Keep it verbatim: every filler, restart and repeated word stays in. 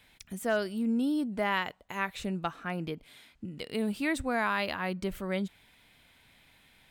So you need that action behind it. Here's where I, I differentiate.